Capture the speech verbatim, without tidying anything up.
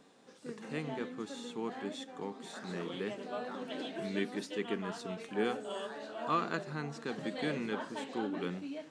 Ett tänka på sorteskogsnegle, myggestikkene som klør, og at han skal begynde på skolen.